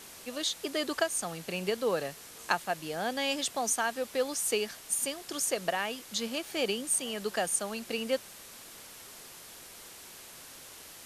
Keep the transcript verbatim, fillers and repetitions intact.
e da educação empreendedora. A Fabiana é responsável pelo SER, Centro Sebrae de Referência em Educação Empreendedora.